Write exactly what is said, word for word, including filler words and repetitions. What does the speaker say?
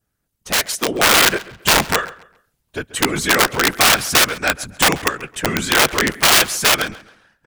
Text the word DUPER to two zero three five seven. That's DUPER to two zero three five seven.